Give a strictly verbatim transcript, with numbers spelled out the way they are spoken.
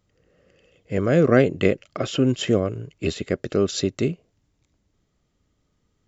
Am I Right that Asuncion IS A Capital City